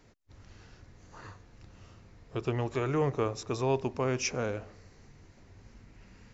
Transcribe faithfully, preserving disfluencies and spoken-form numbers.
эта мелкая аленка сказала тупая чая